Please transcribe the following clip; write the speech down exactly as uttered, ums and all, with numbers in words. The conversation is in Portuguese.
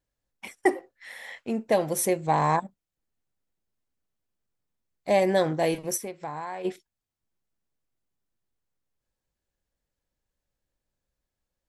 Então, você vai, é, não, daí você vai,